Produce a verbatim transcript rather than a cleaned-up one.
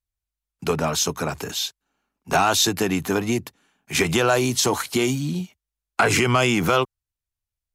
dodal Sokrates. Dá se tedy tvrdit, že dělají, co chtějí a že mají velkou